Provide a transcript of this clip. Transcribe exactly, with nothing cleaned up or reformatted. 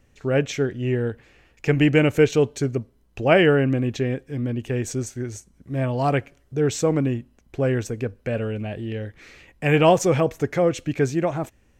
redshirt year can be beneficial to the player in many in many cases. Because man, a lot of there's so many players that get better in that year, and it also helps the coach because you don't have